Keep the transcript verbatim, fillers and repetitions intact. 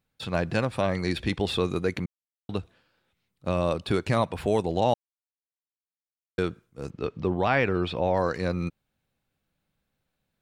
and identifying these people so that they can be held uh, to account before the law. The, the, the rioters are in